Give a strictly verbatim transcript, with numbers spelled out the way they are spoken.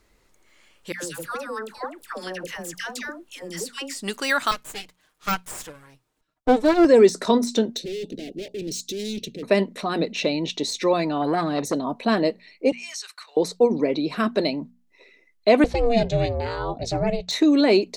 Here's a further report from Linda Pence-Gunter in this week's Nuclear Hot Seat Hot Story. Although there is constant talk about what we must do to prevent climate change destroying our lives and our planet, it is, of course, already happening. Everything we are doing now is already too late